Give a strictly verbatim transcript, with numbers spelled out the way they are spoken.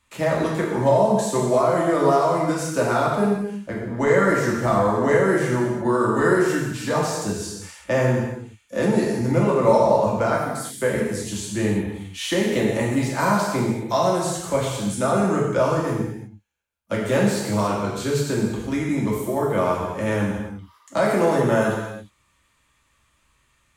can't look at wrong, so why are you allowing this to happen? Like, where is your power? Where is your word? Where is your justice? And in the, in the middle of it all, Habakkuk's faith is just being shaken, and he's asking honest questions, not in rebellion against God, but just in pleading before God. And I can only imagine